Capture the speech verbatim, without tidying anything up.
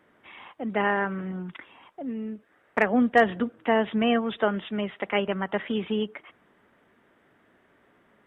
de preguntes, dubtes meus, doncs més de caire metafísic.